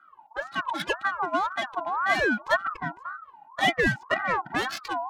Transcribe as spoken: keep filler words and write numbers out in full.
Mister Clever,